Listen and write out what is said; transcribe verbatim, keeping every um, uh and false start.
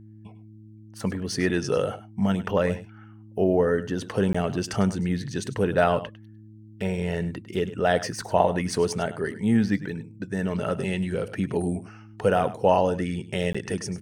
Some people see it as a money play, or just putting out just tons of music just to put it out, and it lacks its quality, so it's not great music. But then on the other end, you have people who put out quality and it takes them